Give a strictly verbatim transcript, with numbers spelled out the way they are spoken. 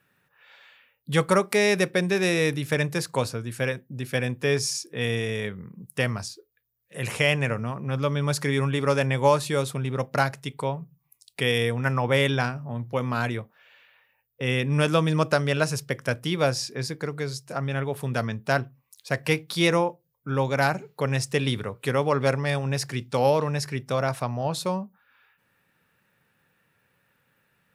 Yo creo que depende de diferentes cosas, difer- diferentes eh, temas. El género, ¿no? No es lo mismo escribir un libro de negocios, un libro práctico, que una novela o un poemario. Eh, no es lo mismo también las expectativas. Eso creo que es también algo fundamental. O sea, ¿qué quiero lograr con este libro? ¿Quiero volverme un escritor, una escritora famoso?